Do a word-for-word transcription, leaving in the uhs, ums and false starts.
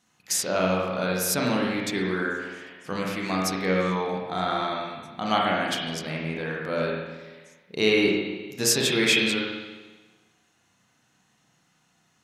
of a similar YouTuber from a few months ago. Um, I'm not going to mention his name either, but it, the situations are